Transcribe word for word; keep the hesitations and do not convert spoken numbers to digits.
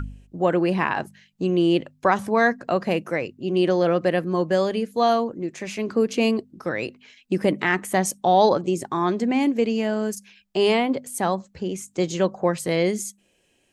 What do we have? You need breath work. Okay, great. You need a little bit of mobility flow, nutrition coaching. Great. You can access all of these on-demand videos and self-paced digital courses